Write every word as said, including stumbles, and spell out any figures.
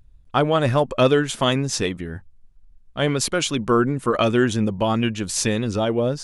I want to help others find the Savior. I am especially burdened for others in the bondage of sin as I was.